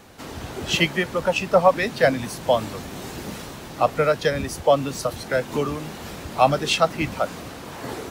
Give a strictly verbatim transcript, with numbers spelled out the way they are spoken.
শীঘ্রই প্রকাশিত হবে চ্যানেল স্পন্দন। আপনারা চ্যানেল স্পন্দন সাবস্ক্রাইব করুন, আমাদের সাথেই থাকুন।